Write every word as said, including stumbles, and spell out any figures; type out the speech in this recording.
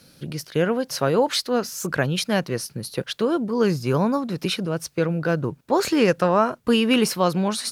регистрировать свое общество с ограниченной ответственностью, что и было сделано в две тысячи двадцать первом году. После этого появились возможности